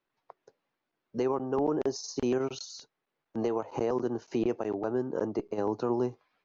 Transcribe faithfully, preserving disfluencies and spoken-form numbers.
They were known as seers and they were held in fear by women and the elderly.